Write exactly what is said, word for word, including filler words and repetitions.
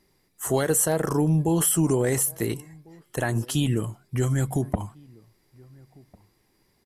Fuerza rumbo suroeste. Tranquilo, yo me ocupo.